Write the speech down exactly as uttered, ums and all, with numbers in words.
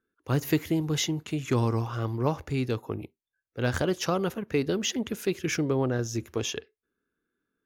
باید فکر این باشیم که یار و همراه پیدا کنیم. بالاخره چهار نفر پیدا میشن که فکرشون به ما نزدیک باشه.